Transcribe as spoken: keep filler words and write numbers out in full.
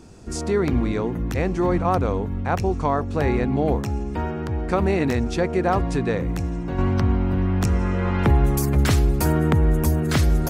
steering wheel, Android Auto, Apple CarPlay and more. Come in and check it out today.